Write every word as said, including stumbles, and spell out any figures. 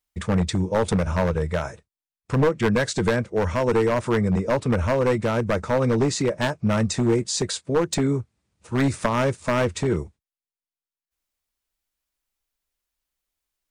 twenty-two Ultimate Holiday Guide. Promote your next event or holiday offering in the Ultimate Holiday Guide by calling Alicia at nine two eight, six four two, three five five two.